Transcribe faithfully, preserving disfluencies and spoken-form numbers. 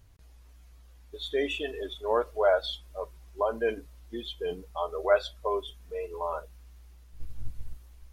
The station is north-west of London Euston on the West Coast Main Line.